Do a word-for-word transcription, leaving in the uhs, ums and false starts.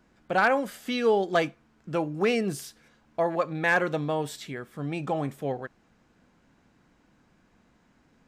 But I don't feel like the wins are what matter the most here for me going forward.